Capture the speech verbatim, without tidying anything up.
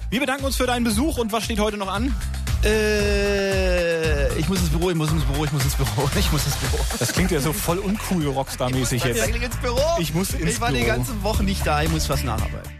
Wir bedanken uns für deinen Besuch und was steht heute noch an? Äh, ich muss ins Büro, ich muss ins Büro, ich muss ins Büro, ich muss ins Büro. Das klingt ja so voll uncool Rockstar-mäßig jetzt. Ich muss ins Büro. Ich muss ins Büro. Ich war die ganze Woche nicht da, ich muss was nacharbeiten.